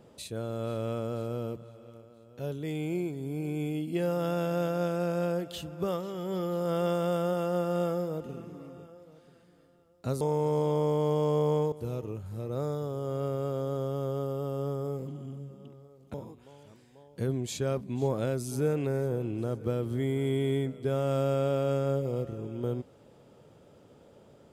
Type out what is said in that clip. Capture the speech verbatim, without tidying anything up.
شب علی اکبر از در حرم امشب مؤذن نبوی در من